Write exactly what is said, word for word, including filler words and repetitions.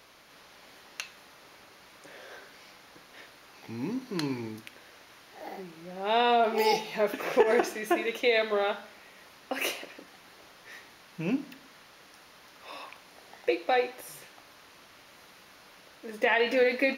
Mmm. Yummy. Of course, you see the camera. Look at it. Hmm? Big bites. Is Daddy doing a good